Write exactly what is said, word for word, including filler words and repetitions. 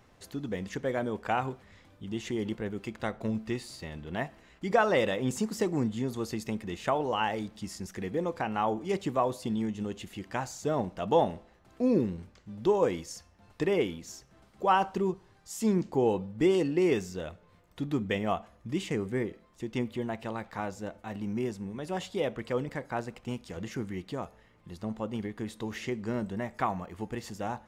Tudo bem, deixa eu pegar meu carro e deixa eu ir ali pra ver o que que tá acontecendo, né? E galera, em cinco segundinhos vocês têm que deixar o like, se inscrever no canal e ativar o sininho de notificação, tá bom? um, dois, três, quatro, cinco, beleza. Tudo bem, ó, deixa eu ver se eu tenho que ir naquela casa ali mesmo, mas eu acho que é, porque é a única casa que tem aqui, ó. Deixa eu vir aqui, ó, eles não podem ver que eu estou chegando, né? Calma, eu vou precisar